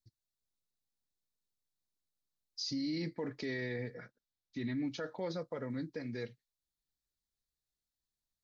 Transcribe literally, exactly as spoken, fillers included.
Sí, porque tiene mucha cosa para uno entender.